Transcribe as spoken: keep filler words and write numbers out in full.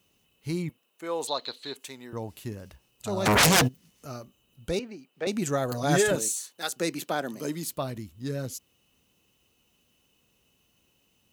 he feels like a fifteen-year-old kid. So, like, uh, I had uh, Baby Baby Driver last yes. week. That's Baby Spider-Man. Baby Spidey, yes.